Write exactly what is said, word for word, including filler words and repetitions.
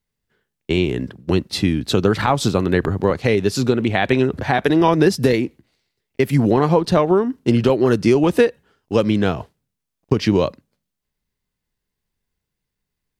and went to, so there's houses on the neighborhood. We're like, hey, this is going to be happening happening on this date. If you want a hotel room and you don't want to deal with it, let me know. Put you up.